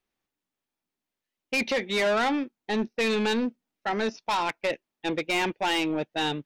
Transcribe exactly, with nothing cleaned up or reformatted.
He took Urim and Thummim from his pocket and began playing with them.